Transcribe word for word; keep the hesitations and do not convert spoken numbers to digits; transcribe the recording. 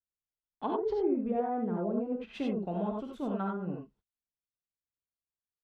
Ɔnkyɛ biara na wɔne no twetwe nkɔmmɔ toto n'ano.